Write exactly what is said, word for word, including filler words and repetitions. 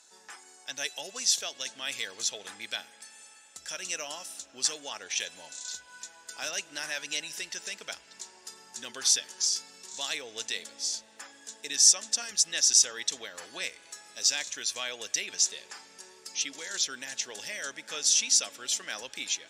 And I always felt like my hair was holding me back. Cutting it off was a watershed moment. I like not having anything to think about. Number six. Viola Davis. It is sometimes necessary to wear a wig, as actress Viola Davis did. She wears her natural hair because she suffers from alopecia.